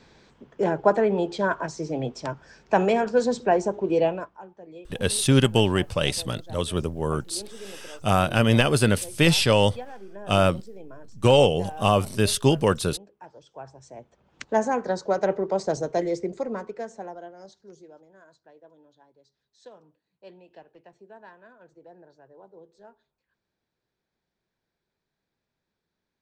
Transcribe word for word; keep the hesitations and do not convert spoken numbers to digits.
a quatre i mitja a sis i mitja. També els dos esplais acolliran el taller... A suitable replacement, those were the words. Uh, I mean, that was an official uh, goal of the school board system. Les altres quatre propostes de tallers d'informàtica es celebraran exclusivament a l'Esplai de Buenos Aires. Són el Mi Carpeta Ciudadana, els divendres de deu a dotze,